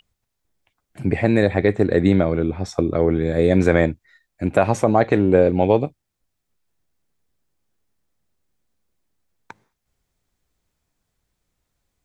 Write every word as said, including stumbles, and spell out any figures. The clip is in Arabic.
بيحن للحاجات القديمة او للي حصل او لايام زمان. انت حصل معاك ال- الموضوع ده؟